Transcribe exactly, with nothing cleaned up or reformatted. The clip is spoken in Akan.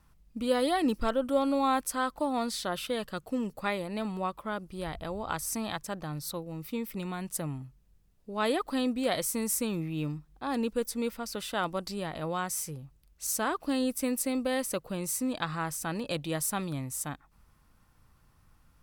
Biaya nipa dodo no ata akọ nsrahwe kakum kwaye ne mmoa korabea ewo asen atadanso won finfini mantem. Waye kwan bi a esensen wiem a nipa tumi fa so hwe abode a ewo ase. Saa kwan yi tenten be se kwansini ahasa ne aduasa miensa.